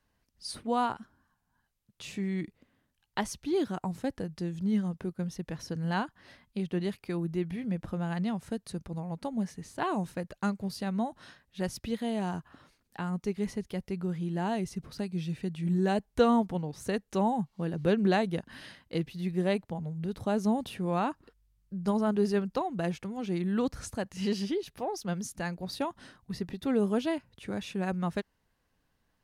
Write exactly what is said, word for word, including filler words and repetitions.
soit tu aspires en fait à devenir un peu comme ces personnes-là, et je dois dire qu'au début, mes premières années, en fait, pendant longtemps, moi c'est ça en fait, inconsciemment, j'aspirais à, à intégrer cette catégorie-là, et c'est pour ça que j'ai fait du latin pendant sept ans, ouais, la bonne blague, et puis du grec pendant deux trois ans, tu vois. Dans un deuxième temps, bah justement, j'ai eu l'autre stratégie, je pense, même si c'était inconscient, où c'est plutôt le rejet, tu vois, je suis là, mais en fait,